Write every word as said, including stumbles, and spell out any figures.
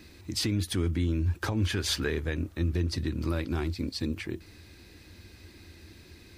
It seems to have been consciously invented in the late nineteenth century.